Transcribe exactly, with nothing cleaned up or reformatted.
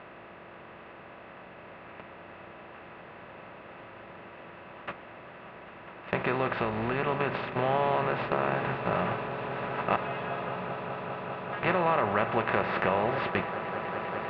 I think it looks a little bit small on this side. Uh, uh, get a lot of replica skulls.